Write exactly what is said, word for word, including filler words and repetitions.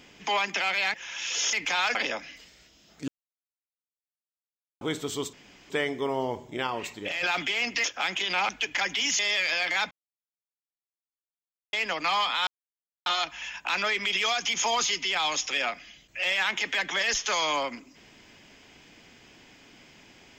può entrare anche in Calabria. Questo sostengono in Austria. E l'ambiente anche in alto caldissimo, no? Hanno i migliori tifosi di Austria e anche per questo